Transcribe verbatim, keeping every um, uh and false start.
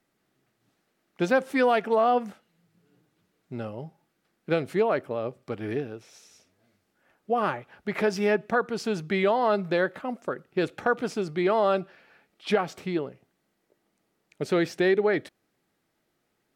Does that feel like love? No. It doesn't feel like love, but it is. Why? Because he had purposes beyond their comfort. He has purposes beyond just healing. And so he stayed away.